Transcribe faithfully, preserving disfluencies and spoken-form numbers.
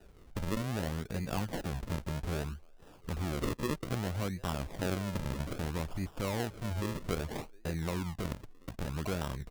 Vinmar and outsprinted him, and he was hit in the head by a hole, so that he fell from his horse and laid dead upon the ground.